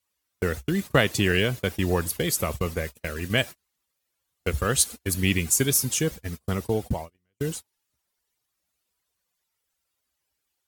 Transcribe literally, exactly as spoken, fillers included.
There are three criteria that the award is based off of that Carrie met. The first is meeting citizenship and clinical quality measures.